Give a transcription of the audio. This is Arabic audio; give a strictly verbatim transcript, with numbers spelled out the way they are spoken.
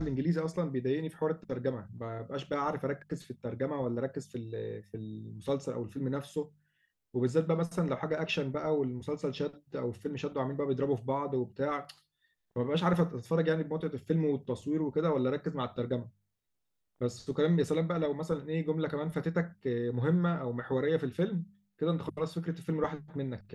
الانجليزي اصلا بيضايقني في حوار الترجمه، ما بقاش بقى عارف اركز في الترجمه ولا اركز في ال- في المسلسل او الفيلم نفسه. وبالذات بقى مثلا لو حاجه اكشن بقى والمسلسل شد او الفيلم شد وعاملين بقى بيضربوا في بعض وبتاع، ما بقاش عارف اتفرج يعني بمتعه الفيلم والتصوير وكده ولا اركز مع الترجمه. بس وكلام يا سلام بقى لو مثلا ايه جمله كمان فاتتك آه، مهمه او محوريه في الفيلم، كده انت خلاص فكره الفيلم راحت منك.